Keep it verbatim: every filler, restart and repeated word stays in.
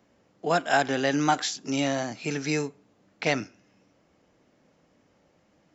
what are the landmarks near Hillview Camp